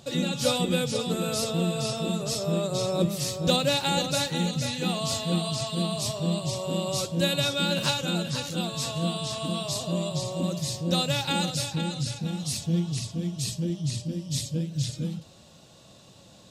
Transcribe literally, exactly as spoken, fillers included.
اینجا بمونم داره اربعین بیاد دل من حرم میخواد داره اربعین